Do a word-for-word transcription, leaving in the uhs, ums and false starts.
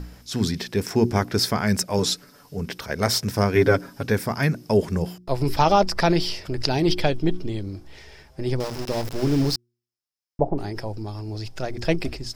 So sieht der Fuhrpark des Vereins aus. Und drei Lastenfahrräder hat der Verein auch noch. Auf dem Fahrrad kann ich eine Kleinigkeit mitnehmen. Wenn ich aber auf dem Dorf wohne, muss ich Wochen einkaufen machen, muss ich drei Getränkekisten